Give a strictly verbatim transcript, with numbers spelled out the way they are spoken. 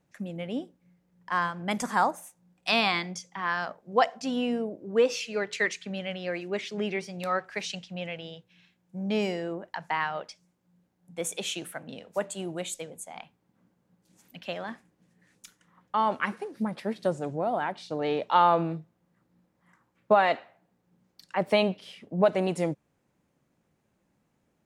community, um, mental health, and uh, what do you wish your church community or you wish leaders in your Christian community knew about this issue from you? What do you wish they would say? Michaela? Um, I think my church does it well, actually. Um, but I think what they need to